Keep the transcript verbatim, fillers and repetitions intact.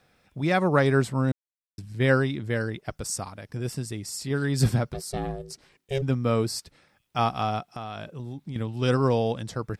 We have a writer's room. It's very, very episodic. This is a series of episodes in the most, uh, uh, uh, you know, literal interpret